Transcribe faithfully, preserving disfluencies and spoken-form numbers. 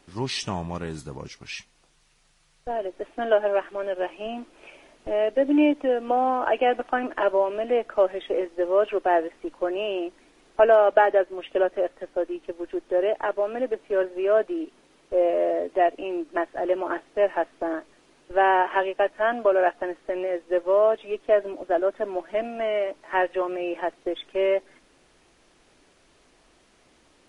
رشد آمار ازدواج باشیم. بله، بسم الله الرحمن الرحیم. ببینید، ما اگر بخوایم عوامل کاهش ازدواج رو بررسی کنیم، حالا بعد از مشکلات اقتصادی که وجود داره، عوامل بسیار زیادی در این مسئله مؤثر هستند و حقیقتاً بالا رفتن سن ازدواج یکی از معضلات مهم هر جامعه‌ای هستش که